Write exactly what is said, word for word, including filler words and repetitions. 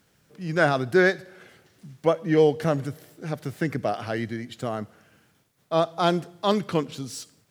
You know how to do it, but you'll kind of have to think about how you do it each time. Uh, and unconscious